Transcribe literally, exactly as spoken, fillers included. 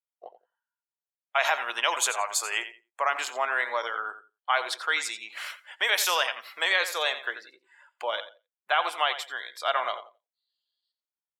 I haven't really noticed it, obviously, but I'm just wondering whether I was crazy. Maybe I still am. Maybe I still am crazy. But that was my experience. I don't know.